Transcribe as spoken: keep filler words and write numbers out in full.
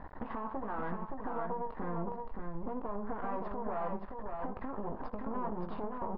half an hour, half an hour, turned, turned, and then her eyes were red, her red countenance was not as cheerful.